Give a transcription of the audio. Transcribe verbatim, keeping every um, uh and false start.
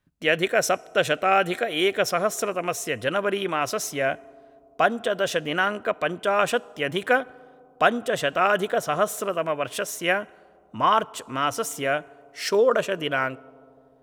सप्तत्यधिकसप्तशताधिक एकसहस्रतमस्य January मासस्य पञ्चदशदिनाङ्कपञ्चाशत्यधिकपञ्चशताधिकसहस्रतमवर्षस्य मार्च् मासस्य षोडशदिनाङ्कः